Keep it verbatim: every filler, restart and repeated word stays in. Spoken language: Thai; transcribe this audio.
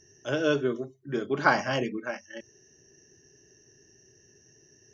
เออเออเดี๋ยวกูเดี๋ยวกูถ่ายให้เดี๋ยวกูถ่ายให้